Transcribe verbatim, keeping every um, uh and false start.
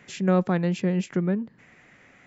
financial instrument